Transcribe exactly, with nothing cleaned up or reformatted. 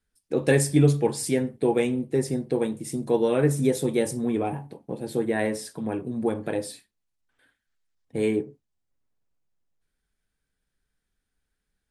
o tres kilos por ciento veinte, ciento veinticinco dólares y eso ya es muy barato. O sea, eso ya es como el- un buen precio. Eh,